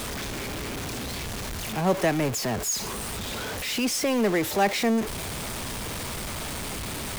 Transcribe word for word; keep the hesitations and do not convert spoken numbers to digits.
I hope that made sense. She's seeing the reflection